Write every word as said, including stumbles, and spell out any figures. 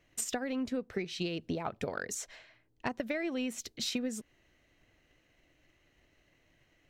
starting to appreciate the outdoors. At the very least, she was